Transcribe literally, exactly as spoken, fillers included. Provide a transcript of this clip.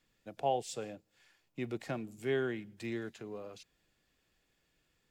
And Paul's saying, you become very dear to us.